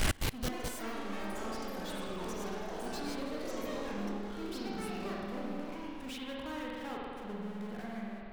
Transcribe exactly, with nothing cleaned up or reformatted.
She required help for the wounded urn.